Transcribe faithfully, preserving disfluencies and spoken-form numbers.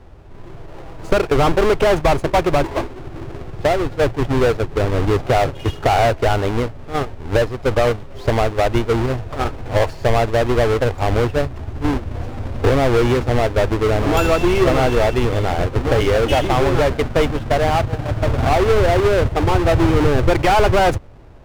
Sir Rampur में क्या इस बार सपा की भाजपा? सर इसमें कुछ नहीं कह सकते हमें, ये क्या किसका है क्या नहीं है। हाँ। वैसे तो दाव समाजवादी का ही है। हाँ। और समाजवादी का वोटर खामोश है, होना वही है समाजवादी को जाना, समाजवादी समाजवादी होना है, कितना ही है क्या खामोश है, कितना ही कुछ करें आप। मतलब आइए आइए समाजवादी होना है। सर क्या लग रहा है